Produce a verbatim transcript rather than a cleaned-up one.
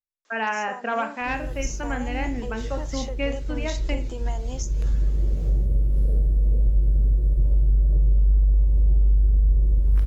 para trabajar de esta manera en el banco. ¿Tú qué estudiaste?